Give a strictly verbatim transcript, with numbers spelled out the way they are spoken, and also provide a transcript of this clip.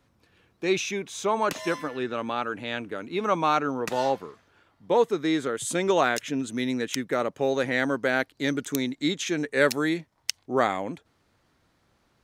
They shoot so much differently than a modern handgun, even a modern revolver. Both of these are single actions, meaning that you've got to pull the hammer back in between each and every round.